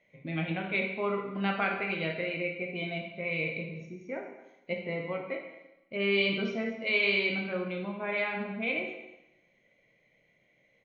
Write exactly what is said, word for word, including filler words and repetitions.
Me imagino que es por una parte que ya te diré que tiene este ejercicio, este deporte. Eh, entonces, eh, nos reunimos varias mujeres